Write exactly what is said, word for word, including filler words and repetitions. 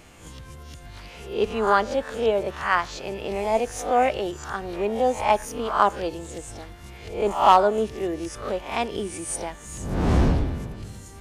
If you want to clear the cache in Internet Explorer eight on Windows X P operating system, then follow me through these quick and easy steps.